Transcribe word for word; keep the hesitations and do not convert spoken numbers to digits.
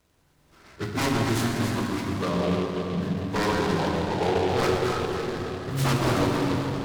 Ja kuitenkin sitten sitä pystytään laittamaan niin paljon matkaa valon käyttöön.